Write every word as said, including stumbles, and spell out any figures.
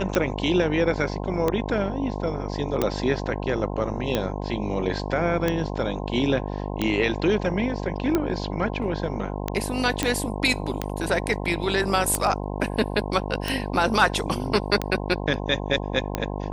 tranquila, vieras, así como ahorita, ahí está haciendo la siesta aquí a la par mía, sin molestar, es tranquila. Y el tuyo también es tranquilo, ¿es macho o es hembra? Es un macho, es un pitbull. Usted sabe que el pitbull es más, ah, más, más macho.